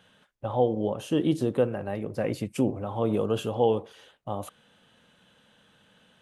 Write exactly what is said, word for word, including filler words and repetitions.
然后我是一直跟奶奶有在一起住，然后有的时候，呃